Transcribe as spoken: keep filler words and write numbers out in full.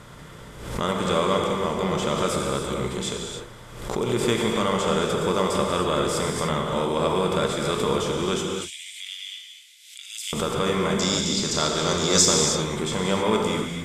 منم که جوابم تو موقع مشخص داره طول میکشه. کلی فکر میکنم و شرایط خودم سفر رو بررسی میکنم، آب و هوا و تجهیزات و آش و دودش، مدت‌های مدیدی که تقریبا یه ثانیه طول میکشه. میگم بابا دیر